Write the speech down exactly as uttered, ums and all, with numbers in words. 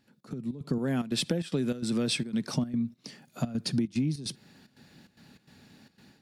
could look around, especially those of us who are going to claim uh, to be Jesus.